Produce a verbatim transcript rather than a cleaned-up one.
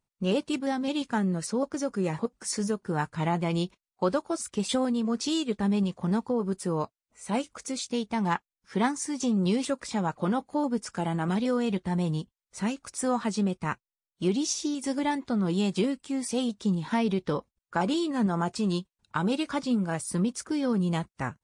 ネイティブアメリカンのソーク族やホックス族は体に施す化粧に用いるためにこの鉱物を採掘していたが、フランス人入植者はこの鉱物から鉛を得るために採掘を始めた。ユリシーズ・グラントの家じゅうきゅうせいきに入ると、ガリーナの町にアメリカ人が住み着くようになった。